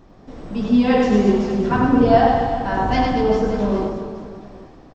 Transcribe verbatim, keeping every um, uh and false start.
be here to, to come here. Uh, thank you also for